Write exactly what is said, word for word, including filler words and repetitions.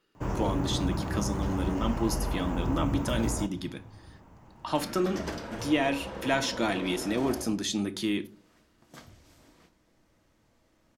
puan dışındaki kazanımlarından, pozitif yanlarından bir tanesiydi gibi. Haftanın diğer flash galibiyetini Everton dışındaki